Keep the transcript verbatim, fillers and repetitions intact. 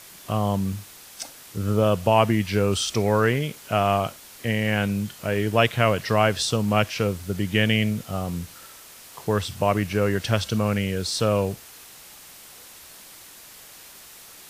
um, the Bobby Joe story, uh, and I like how it drives so much of the beginning. Um, of course, Bobby Joe, your testimony is so